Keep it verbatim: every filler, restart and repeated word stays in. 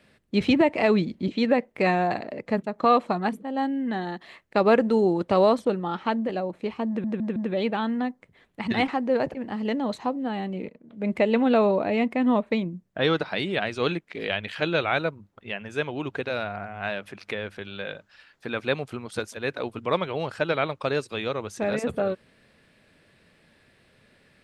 يفيدك قوي، يفيدك آه، كثقافة مثلا، آه، كبرضو تواصل مع حد لو في حد بد- بد- بعيد عنك. احنا اي حد دلوقتي من اهلنا واصحابنا يعني بنكلمه لو ايا كان هو فين. ايوه ده حقيقي. عايز اقول لك يعني خلى العالم يعني زي ما بيقولوا كده في الك... في ال... في الافلام وفي المسلسلات او في البرامج عموما، خلى العالم قريه صغيره بس قرية للاسف. صغيرة.